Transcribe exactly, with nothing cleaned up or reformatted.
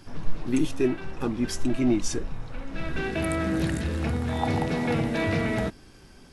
wie ich den am liebsten genieße.